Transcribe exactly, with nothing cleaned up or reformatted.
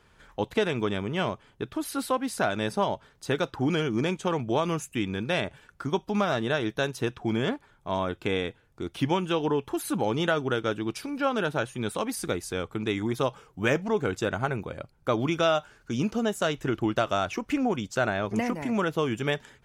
어떻게 된 거냐면요. 토스 서비스 안에서 제가 돈을 은행처럼 모아놓을 수도 있는데 그것뿐만 아니라 일단 제 돈을 어, 이렇게 그 기본적으로 토스머니라고 그래가지고 충전을 해서 할 수 있는 서비스가 있어요. 그런데 여기서 웹으로 결제를 하는 거예요. 그러니까 우리가 그 인터넷 사이트를 돌다가 쇼핑몰이 있잖아요. 그럼 네네. 쇼핑몰에서 요즘엔